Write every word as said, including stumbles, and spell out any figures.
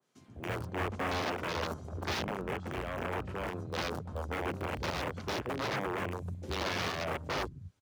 Let's do a final uh, university. I don't know which one, but a whole bunch of